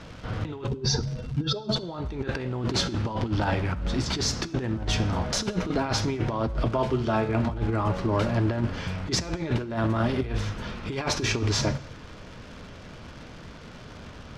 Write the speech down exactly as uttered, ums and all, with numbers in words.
There's also one thing that I noticed with bubble diagrams. It's just two-dimensional. A student would ask me about a bubble diagram on the ground floor, and then he's having a dilemma if he has to show the second.